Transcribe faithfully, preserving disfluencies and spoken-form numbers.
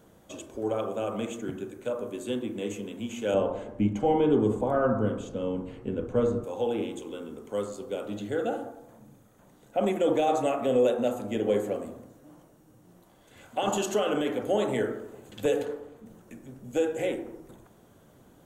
is poured out without mixture into the cup of his indignation, and he shall be tormented with fire and brimstone in the presence of the holy angel and in the presence of God. Did you hear that? How many of you know God's not going to let nothing get away from him? I'm just trying to make a point here that, that hey,